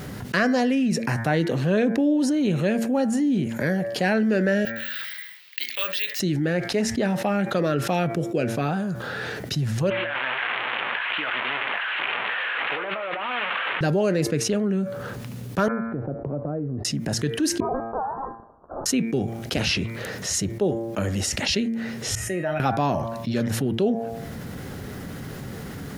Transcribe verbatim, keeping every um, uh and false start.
Analyse à tête reposée, refroidie, hein, calmement. Puis objectivement, qu'est-ce qu'il y a à faire, comment le faire, pourquoi le faire. Puis va de l'avant. Puis il n'y a rien à faire. Pour le vendeur, d'avoir une inspection, là, pense que ça te protège aussi. Parce que tout ce qui c'est pas caché. C'est pas un vice caché. C'est dans le rapport. Il y a une photo.